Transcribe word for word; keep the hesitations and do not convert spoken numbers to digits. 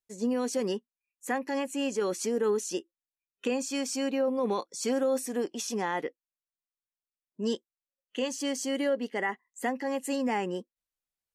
事業所にさんかげつ以上就労し、研修終了後も就労する意思がある。に、研修終了日からさんかげつ以内に